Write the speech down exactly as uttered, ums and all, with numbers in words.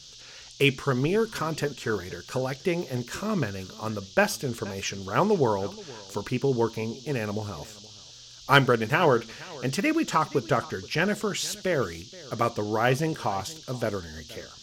a premier content curator collecting and commenting on the best information around the world for people working in animal health. I'm Brendan Howard, and today we talk with Doctor Jennifer Sperry about the rising cost of veterinary care.